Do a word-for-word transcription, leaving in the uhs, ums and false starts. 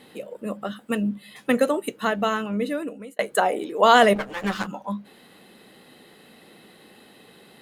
เดี๋ยว นึกออกเปล่าคะ มัน มันก็ต้องผิดพลาดบ้าง มันไม่ใช่ว่าหนูไม่ใส่ใจ หรือว่าอะไรแบบนั้นน่ะค่ะหมอ